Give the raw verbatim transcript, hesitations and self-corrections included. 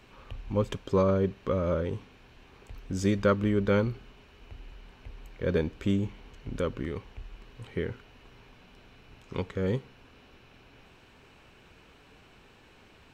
multiplied by Z W then, and then P W here. Okay.